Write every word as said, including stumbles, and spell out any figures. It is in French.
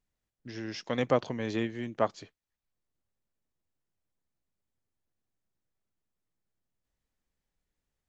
Je, je connais pas trop, mais j'ai vu une partie.